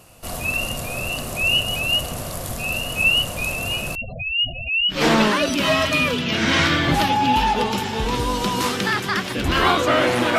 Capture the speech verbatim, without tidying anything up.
Ay, viene!